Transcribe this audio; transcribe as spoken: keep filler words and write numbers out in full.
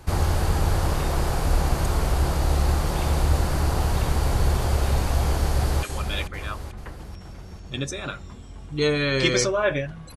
One medic right now. And it's Anna. Yay. Keep us alive, Anna.